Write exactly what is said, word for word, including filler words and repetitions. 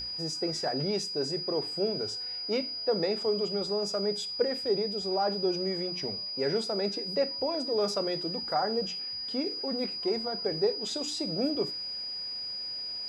existencialistas e profundas, e também foi um dos meus lançamentos preferidos lá de dois mil e vinte e um. E é justamente depois do lançamento do Carnage que o Nick Cave vai perder o seu segundo